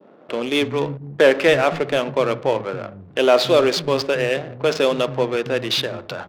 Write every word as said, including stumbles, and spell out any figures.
Un libro Perché Africa è ancora povera? E la sua risposta è: questa è una povertà di scelta.